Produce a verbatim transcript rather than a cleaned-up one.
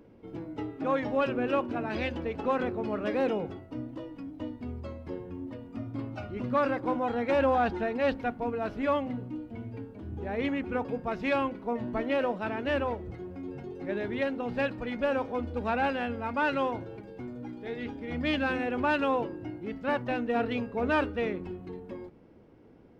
que hoy vuelve loca la gente y corre como reguero. Y corre como reguero hasta en esta población. De ahí mi preocupación, compañero jaranero, que debiendo ser primero con tu jarana en la mano, te discriminan, hermano, y tratan de arrinconarte.